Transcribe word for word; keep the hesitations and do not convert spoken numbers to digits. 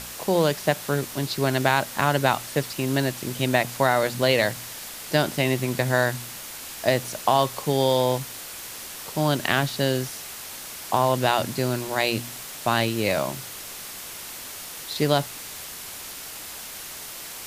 cool, except for when she went about out about fifteen minutes and came back four hours later. Don't say anything to her. It's all cool. Cool and Asha's all about doing right by you. She left